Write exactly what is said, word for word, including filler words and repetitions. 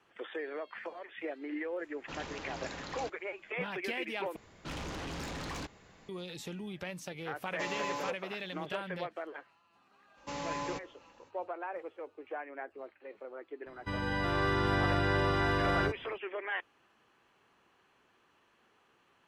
Se Roquefort sia migliore di un formaggio di capra. Comunque mi hai chiesto, ma io chiedi a... se lui pensa che fare vedere, fare vedere le non mutande so se può parlare. Può parlare questo Cruciani un attimo al telefono, vorrei chiedere una cosa. Vabbè, ma lui solo sui formaggi.